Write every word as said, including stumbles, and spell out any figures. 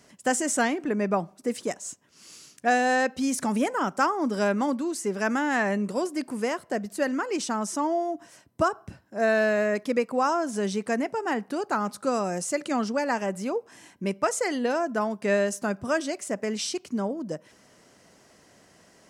C'est assez simple, mais bon, c'est efficace. Euh, puis ce qu'on vient d'entendre, Mon Doux, c'est vraiment une grosse découverte. Habituellement, les chansons pop euh, québécoises, j'y connais pas mal toutes, en tout cas celles qui ont joué à la radio, mais pas celle-là. Donc, euh, c'est un projet qui s'appelle Chic Node.